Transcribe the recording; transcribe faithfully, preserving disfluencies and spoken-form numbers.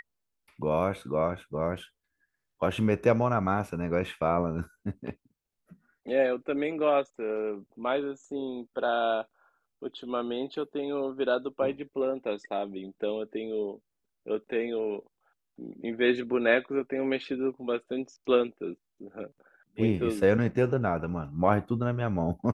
Gosto, gosto, gosto. Gosto de meter a mão na massa, né? Gosto de fala, né? É, eu também gosto, mas assim, pra ultimamente eu tenho virado pai de plantas, sabe? Então eu tenho eu tenho em vez de bonecos, eu tenho mexido com bastantes plantas. Ih, isso aí eu Muitos. não entendo nada, mano. Morre tudo na minha mão.